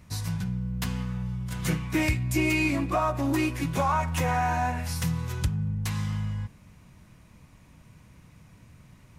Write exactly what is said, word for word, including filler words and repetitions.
The Big D and Bubba Weekly Podcast.